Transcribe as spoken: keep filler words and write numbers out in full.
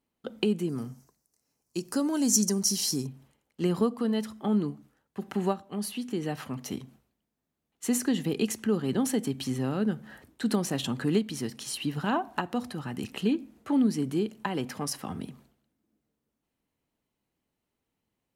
et démons. Et comment les identifier, les reconnaître en nous, pour pouvoir ensuite les affronter? C'est ce que je vais explorer dans cet épisode, tout en sachant que l'épisode qui suivra apportera des clés pour nous aider à les transformer.